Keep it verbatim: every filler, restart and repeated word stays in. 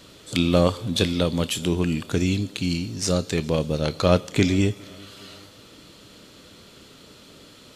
अल्लाह जल्ला मजदुहुल करीम की ज़ात बाबरकात के लिए